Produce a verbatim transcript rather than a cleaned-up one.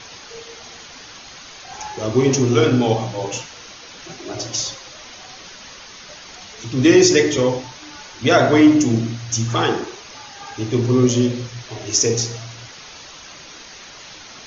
We are going to learn more about mathematics. In today's lecture, we are going to define the topology of a set.